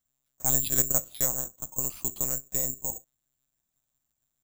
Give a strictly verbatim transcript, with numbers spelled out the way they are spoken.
Tale celebrazione ha conosciuto nel tempo